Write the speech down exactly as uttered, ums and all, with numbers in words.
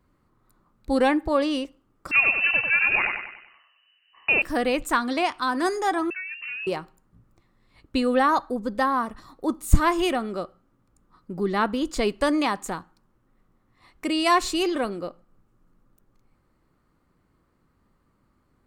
पुरणपोळी खरे चांगले आनंद रंग या, पिवळा उबदार उत्साही रंग, गुलाबी चैतन्याचा क्रियाशील रंग.